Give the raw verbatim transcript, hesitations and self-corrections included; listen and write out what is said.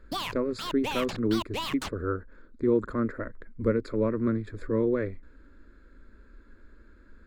Stella's three thousand dollars a week is cheap for her, the old contract, but it's a lot of money to throw away.